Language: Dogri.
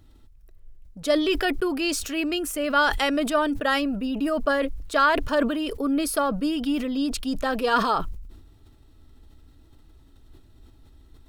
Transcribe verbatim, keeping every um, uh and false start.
जल्लीकट्टू गी स्ट्रीमिंग सेवा अमेजान प्राइम वीडियो पर चार फरवरी उन्नी सौ बीह् गी रिलीज कीता गेआ हा।